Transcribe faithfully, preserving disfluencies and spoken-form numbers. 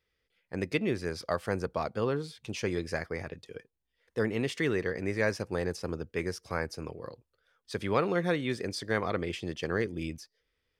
And the good news is our friends at Bot Builders can show you exactly how to do it. They're an industry leader, and these guys have landed some of the biggest clients in the world. So if you want to learn how to use Instagram automation to generate leads,